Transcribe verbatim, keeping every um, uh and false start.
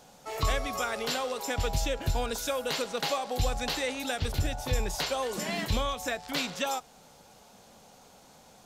Everybody know I kept a chip on the shoulder, cause the father wasn't there, he left his picture in the stroller. Mom's had three jobs.